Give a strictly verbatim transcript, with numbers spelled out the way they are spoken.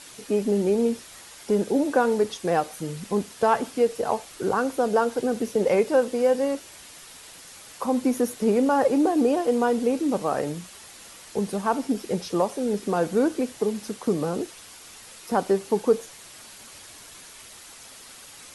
begegnen, nämlich den Umgang mit Schmerzen. Und da ich jetzt ja auch langsam, langsam ein bisschen älter werde, kommt dieses Thema immer mehr in mein Leben rein. Und so habe ich mich entschlossen, mich mal wirklich darum zu kümmern. Ich hatte vor kurzem